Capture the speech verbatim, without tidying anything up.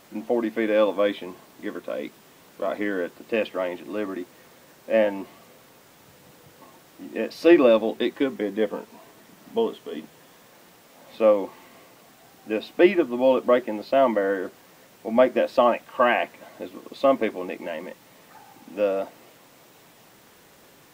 forty feet of elevation, give or take, right here at the test range at Liberty. And at sea level, it could be a different bullet speed. So the speed of the bullet breaking the sound barrier will make that sonic crack, as some people nickname it. The